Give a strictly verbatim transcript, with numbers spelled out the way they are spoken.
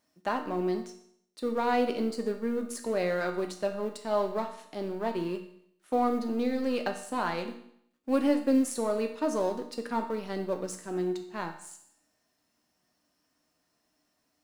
that moment, to ride into the rude square of which the Hotel Rough and Ready formed nearly a side, would have been sorely puzzled to comprehend what was coming to pass.